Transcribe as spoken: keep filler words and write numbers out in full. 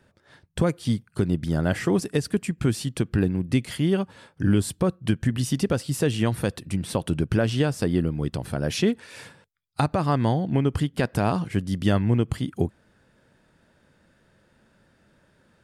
Toi qui connais bien la chose, est-ce que tu peux, s'il te plaît, nous décrire le spot de publicité? Parce qu'il s'agit en fait d'une sorte de plagiat, ça y est, le mot est enfin lâché. Apparemment, Monoprix Qatar, je dis bien Monoprix au